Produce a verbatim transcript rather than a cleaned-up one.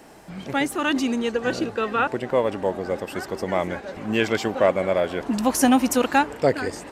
Państwo rodzinnie do Wasilkowa. Podziękować Bogu za to wszystko, co mamy. Nieźle się układa na razie. Dwóch synów i córka? Tak jest.